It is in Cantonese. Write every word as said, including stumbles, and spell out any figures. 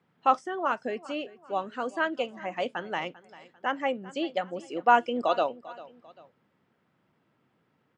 學生話佢知皇后山徑係喺粉嶺，但係唔知有冇小巴經嗰度